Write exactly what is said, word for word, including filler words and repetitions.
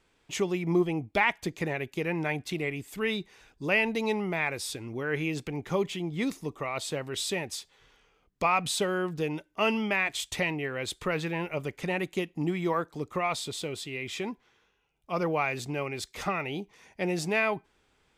Eventually moving back to Connecticut in nineteen eighty-three, landing in Madison, where he has been coaching youth lacrosse ever since. Bob served an unmatched tenure as president of the Connecticut-New York Lacrosse Association, otherwise known as Connie, and is now